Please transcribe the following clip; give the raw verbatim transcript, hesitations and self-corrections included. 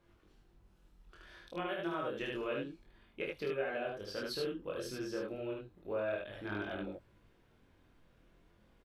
طبعا عندنا هذا الجدول يحتوي على تسلسل واسم الزبون وهنا الموقع.